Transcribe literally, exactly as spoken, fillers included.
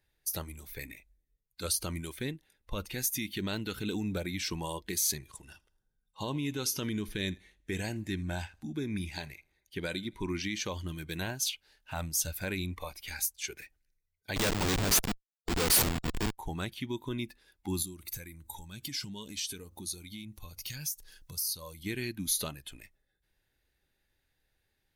داستامینوفنه. داستامینوفن پادکستیه که من داخل اون برای شما قصه میخونم. حامی داستامینوفن برند محبوب میهنه که برای پروژه شاهنامه به نثر همسفر این پادکست شده. اگر مایل هستید داستامینوفن کمکی بکنید، بزرگترین کمک شما اشتراک گذاری این پادکست با سایر دوستانتونه.